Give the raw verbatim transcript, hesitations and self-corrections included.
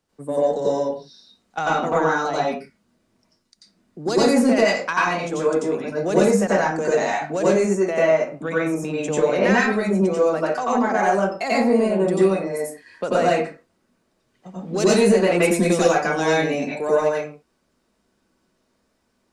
vocal um, around like, what is it that I enjoy doing? Like, what is it that I'm good at? What is it that brings me joy? And not brings me joy of like, oh my God, I love every minute of doing this. But like, what is it that makes me feel like I'm learning and growing